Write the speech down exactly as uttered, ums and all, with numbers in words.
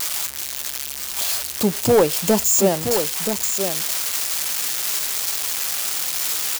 Тупой доцент. Тупой доцент.